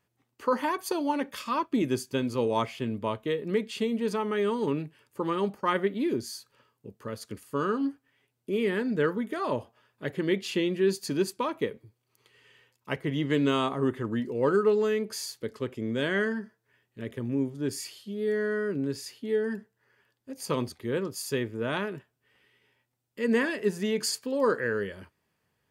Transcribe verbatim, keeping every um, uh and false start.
Perhaps I want to copy this Denzel Washington bucket and make changes on my own for my own private use. We'll press confirm, and there we go. I can make changes to this bucket. I could even, uh, I could reorder the links by clicking there, and I can move this here and this here. That sounds good. Let's save that. And that is the Explorer area.